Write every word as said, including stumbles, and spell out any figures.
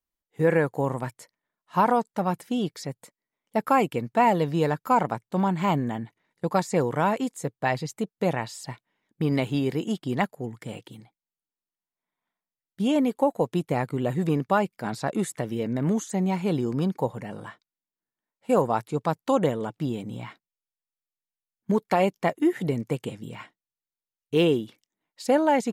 hörökorvat, harottavat viikset ja kaiken päälle vielä karvattoman hännän, joka seuraa itsepäisesti perässä, minne hiiri ikinä kulkeekin. Pieni koko pitää kyllä hyvin paikkansa ystäviemme Mussen ja Heliumin kohdalla. He ovat jopa todella pieniä. Mutta että yhden tekeviä. Ei, sellaisiksi